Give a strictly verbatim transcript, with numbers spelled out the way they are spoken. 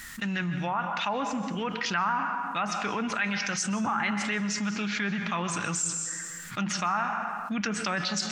in dem Wort Pausenbrot klar, was für uns eigentlich das Nummer eins Lebensmittel für die Pause ist. Und zwar gutes deutsches